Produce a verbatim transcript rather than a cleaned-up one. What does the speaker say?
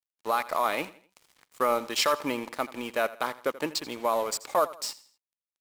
black eye from the sharpening company that backed up into me while I was parked